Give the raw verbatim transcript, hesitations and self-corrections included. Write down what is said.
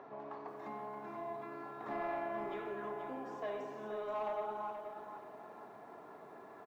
những lúc say sưa